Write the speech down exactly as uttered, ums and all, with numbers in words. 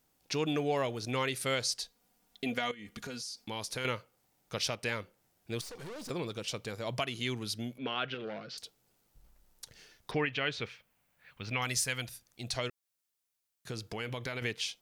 Jordan Nwora was ninety-first in value because Miles Turner got shut down. And there was who was the other one that got shut down? Oh, Buddy Hield was marginalised. Corey Joseph was ninety-seventh in total because Bojan Bogdanovic